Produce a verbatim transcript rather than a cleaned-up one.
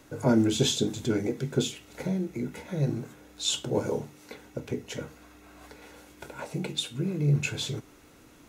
I'm resistant to doing it because you can, you can spoil a picture. But I think it's really interesting.